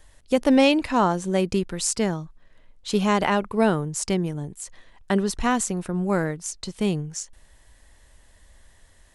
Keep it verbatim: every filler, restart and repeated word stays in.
Yet the main cause lay deeper still. She had outgrown stimulants and was passing from words to things.